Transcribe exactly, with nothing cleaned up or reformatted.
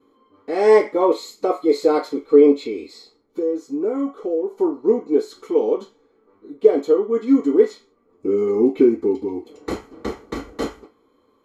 Eh, go stuff your socks with cream cheese. There's no call for rudeness, Claude. Ganto, would you do it? Uh, okay, Bobo.